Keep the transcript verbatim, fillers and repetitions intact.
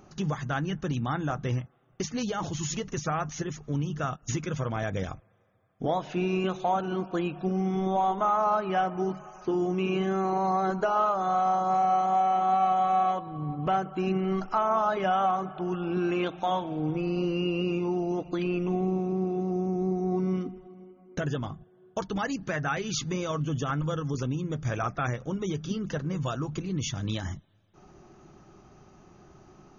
की वहदानियत पर ईमान लाते हैं, इसलिए यहाँ खुसूसियत के साथ सिर्फ उन्हीं का जिक्र फरमाया गया। वफ़ी ख़ल्क़िकुम वमा यबुस्सु मिन दाब्बतिन आयातुल लिक़ौमिन युक़िनून। तर्जमा, और तुम्हारी पैदाइश में और जो जानवर वो जमीन में फैलाता है उनमें यकीन करने वालों के लिए निशानियां हैं।